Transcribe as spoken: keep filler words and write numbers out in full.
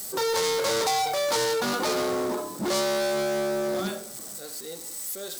Right, that's the first